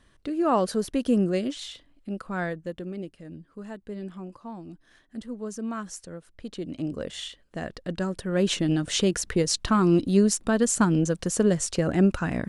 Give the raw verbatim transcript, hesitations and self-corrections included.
"Do you also speak English?" inquired the Dominican, who had been in Hong Kong and who was a master of Pidgin English, that adulteration of Shakespeare's tongue used by the sons of the Celestial Empire.